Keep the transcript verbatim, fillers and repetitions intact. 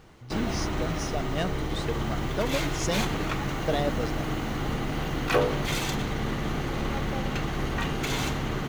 distanciamento do ser humano. Então nem sempre trevas, né?